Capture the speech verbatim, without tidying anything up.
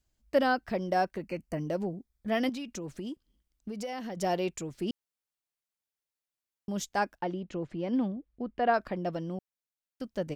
Uttarakhand cricket ತಂಡವು Ranji trophy, Vijay Hazare trophy, Mushtaq Ali ಟ್ರೋಫಿಯನ್ನು ಉತ್ತರಾಖಂಡವನ್ನು ಪ್ರತಿನಿಧಿಸುತ್ತದೆ.